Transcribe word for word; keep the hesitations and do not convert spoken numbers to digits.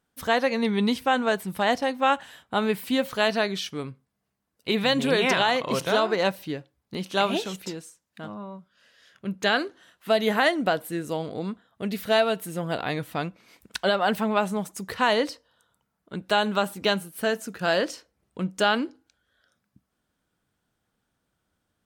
Freitag, an dem wir nicht waren, weil es ein Feiertag war, waren wir vier Freitage schwimmen. Eventuell Mehr, drei, oder? Ich glaube eher vier. Ich glaube Echt? schon vier ist. Ja. Oh. Und dann war die Hallenbad-Saison um und die Freibad-Saison hat angefangen. Und am Anfang war es noch zu kalt und dann war es die ganze Zeit zu kalt und dann